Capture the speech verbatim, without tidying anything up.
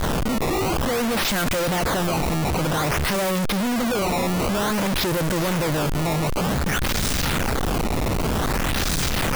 Close this chapter without some reference to the device, however, to whom the villain long imputed the Wonder Woman.